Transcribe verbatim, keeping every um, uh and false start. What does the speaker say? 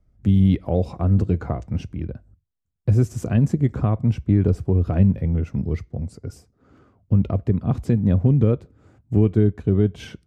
wie auch andere Kartenspiele. Es ist das einzige Kartenspiel, das wohl rein englischen Ursprungs ist. Und ab dem achtzehnten Jahrhundert wurde Cribbage